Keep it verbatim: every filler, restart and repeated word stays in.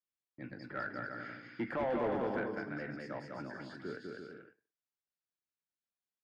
in his garden. He called over the fifth and made himself understood.